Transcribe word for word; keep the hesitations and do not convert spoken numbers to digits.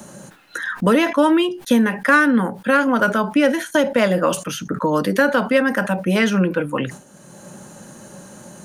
Μπορεί ακόμη και να κάνω πράγματα τα οποία δεν θα τα επέλεγα ως προσωπικότητα, τα οποία με καταπιέζουν υπερβολικά.